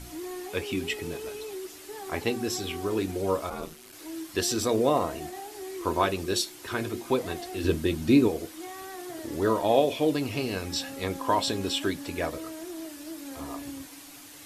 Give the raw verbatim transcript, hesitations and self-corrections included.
a huge commitment. I think this is really more of, this is a line. Providing this kind of equipment is a big deal. We're all holding hands and crossing the street together. Um,